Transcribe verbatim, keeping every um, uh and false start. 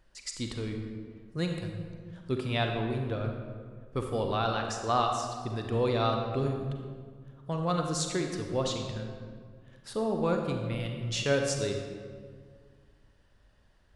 sixty-two. Lincoln, looking out of a window, before lilacs last in the dooryard bloomed, on one of the streets of Washington, saw a working man in shirt sleeve